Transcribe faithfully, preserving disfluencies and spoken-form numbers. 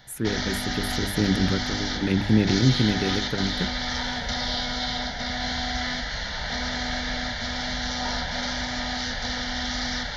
Estoy acá, estoy, que estoy estudiando un rato la ingeniería, ingeniería electrónica.